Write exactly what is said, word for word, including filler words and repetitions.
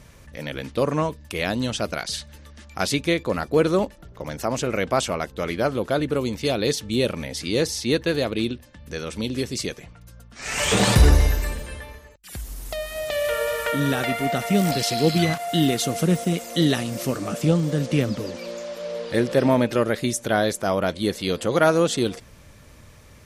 en el entorno que años atrás. Así que, con acuerdo, comenzamos el repaso a la actualidad local y provincial. Es viernes y es siete de abril de dos mil diecisiete. La Diputación de Segovia les ofrece la información del tiempo. El termómetro registra a esta hora dieciocho grados y el